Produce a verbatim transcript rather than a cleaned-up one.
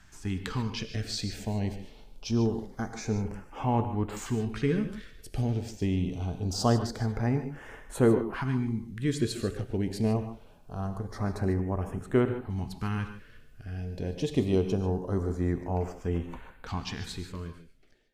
the Karcher F C five dual action hardwood floor cleaner. It's part of the uh, Insiders campaign. So having used this for a couple of weeks now, uh, I'm going to try and tell you what I think is good and what's bad, and uh, just give you a general overview of the Karcher F C five.